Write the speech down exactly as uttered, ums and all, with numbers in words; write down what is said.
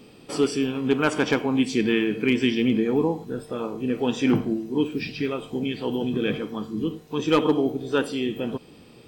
să se îndeplinească acea condiție de treizeci de mii de euro. De asta vine Consiliul cu rusul și ceilalți cu o mie sau două mii de lei, așa cum ați văzut. Consiliul aprobă o cotizație pentru